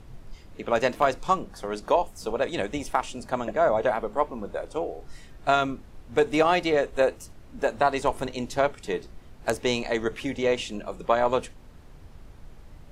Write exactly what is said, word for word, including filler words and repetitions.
People identify as punks or as goths or whatever. You know, these fashions come and go. I don't have a problem with that at all. Um, but the idea that, that that is often interpreted as being a repudiation of the biological